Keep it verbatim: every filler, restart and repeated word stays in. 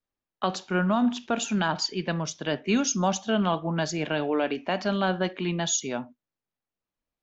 Els pronoms personals i demostratius mostren algunes irregularitats en la declinació.